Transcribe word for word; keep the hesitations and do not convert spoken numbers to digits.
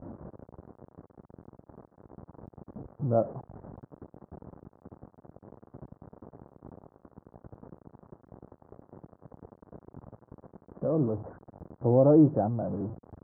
لا. مش هقول لك. هو رئيس يا عم امريكا.